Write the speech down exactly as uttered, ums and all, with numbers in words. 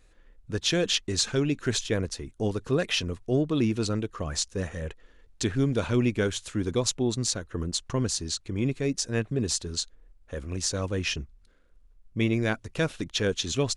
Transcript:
The Church is holy Christianity, or the collection of all believers under Christ their head, to whom the Holy Ghost through the Gospels and Sacraments promises, communicates and administers heavenly salvation. Meaning that the Catholic Church is lost